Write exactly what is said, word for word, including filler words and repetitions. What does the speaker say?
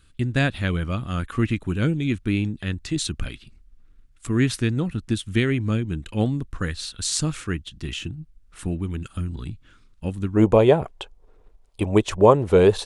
In that, however, our critic would only have been anticipating. For is there not at this very moment on the press a suffrage edition, for women only, of the Rubaiyat, in which one verse